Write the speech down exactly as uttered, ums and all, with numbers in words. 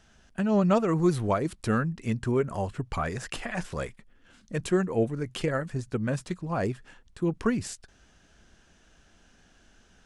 I know another whose wife turned into an ultra-pious Catholic and turned over the care of his domestic life to a priest.